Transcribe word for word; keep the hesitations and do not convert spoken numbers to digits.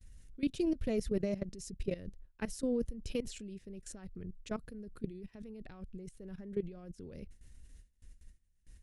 Reaching the place where they had disappeared, I saw with intense relief and excitement Jock and the kudu having it out less than a hundred yards away.